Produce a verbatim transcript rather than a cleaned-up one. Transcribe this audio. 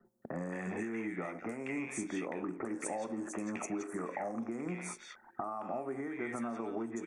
And here you got games. You can replace all these games with your own games. Um, over here, there's another widget